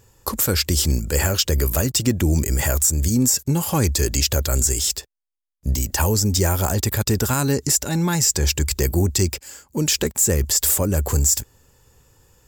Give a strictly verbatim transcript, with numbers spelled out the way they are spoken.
Kupferstichen beherrscht der gewaltige Dom im Herzen Wiens noch heute die Stadtansicht. Die tausend Jahre alte Kathedrale ist ein Meisterstück der Gotik und steckt selbst voller Kunst.